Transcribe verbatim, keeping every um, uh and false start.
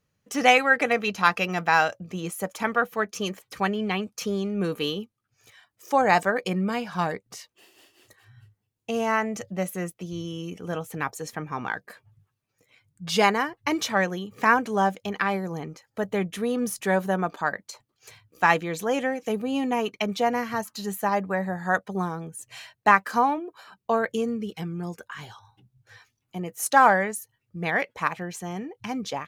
Today we're going to be talking about the September fourteenth, twenty nineteen movie, Forever in My Heart. And this is the little synopsis from Hallmark. Jenna and Charlie found love in Ireland, but their dreams drove them apart. Five years later, they reunite and Jenna has to decide where her heart belongs, back home or in the Emerald Isle. And it stars Merritt Patterson and Jack